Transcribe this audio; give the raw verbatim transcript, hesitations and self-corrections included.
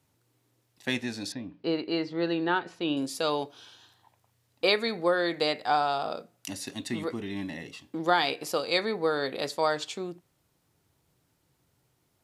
Faith isn't seen. It is really not seen. So every word that... Uh, That's until you put it into action. Right. So every word, as far as truth,